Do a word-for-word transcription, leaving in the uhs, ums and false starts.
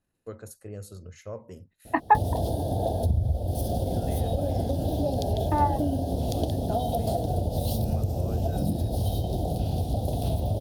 for com as crianças no shopping e leva junto, pode talvez uma loja